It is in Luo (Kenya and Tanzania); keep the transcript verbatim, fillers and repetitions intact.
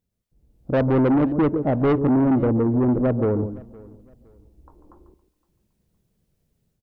Rabolo mochiek adek nie mbele yiend rabolo.